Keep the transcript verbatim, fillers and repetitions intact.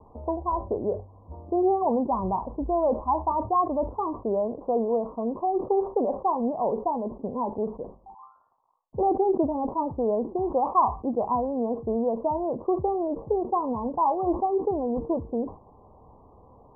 风花雪月。今天我们讲的是这位财阀家族的创始人和一位横空出世的少女偶像的情爱故事。乐天集团的创始人辛格浩，一九二一年十一月三日出生于庆尚南道蔚山郡的一处贫